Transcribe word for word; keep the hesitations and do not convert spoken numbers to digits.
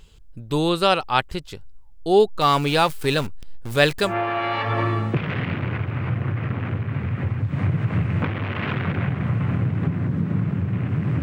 दो ज्हार अट्ठ च, ओह् कामयाब फिल्म वेलकम